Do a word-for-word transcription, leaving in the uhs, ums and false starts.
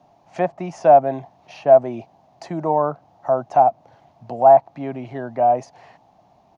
fifty-seven Chevy two-door hardtop black beauty here, guys.